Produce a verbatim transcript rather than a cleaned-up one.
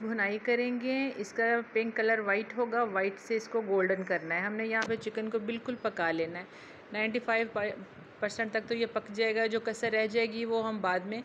भुनाई करेंगे। इसका पिंक कलर वाइट होगा, वाइट से इसको गोल्डन करना है। हमने यहाँ पे चिकन को बिल्कुल पका लेना है। पचानवे परसेंट तक तो ये पक जाएगा, जो कसर रह जाएगी वो हम बाद में